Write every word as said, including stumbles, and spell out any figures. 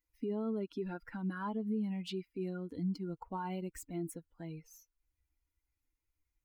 Feel like you have come out of the energy field into a quiet, expansive place.